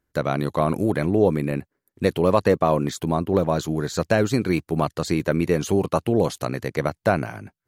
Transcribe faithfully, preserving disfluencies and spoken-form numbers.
tehtävään, joka on uuden luominen, ne tulevat epäonnistumaan tulevaisuudessa täysin riippumatta siitä, miten suurta tulosta ne tekevät tänään.